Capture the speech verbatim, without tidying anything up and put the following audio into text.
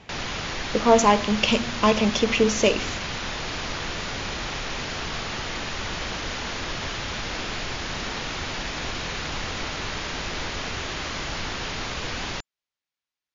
because I can I can keep you safe.